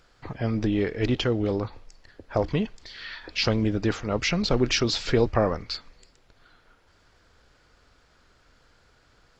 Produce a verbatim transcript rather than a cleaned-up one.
and the editor will help me, showing me the different options. I will choose fill parent.